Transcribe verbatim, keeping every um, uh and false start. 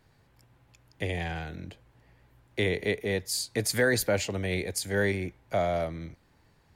and it, it, it's it's very special to me. It's very um,